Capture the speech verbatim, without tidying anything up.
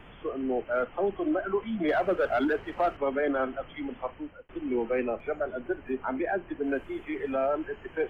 انه صوت المألوئية ابدا. الاتفاق ما بين الاقليم الخرطوم السني وبين جبل الدرزي عم بيؤدي بالنتيجه الى الاتفاق